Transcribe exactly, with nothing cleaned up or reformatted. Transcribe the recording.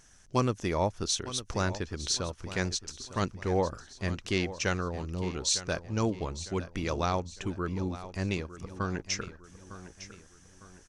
One of the officers planted himself against the front door and gave general notice that no one would be allowed to remove any of the furniture.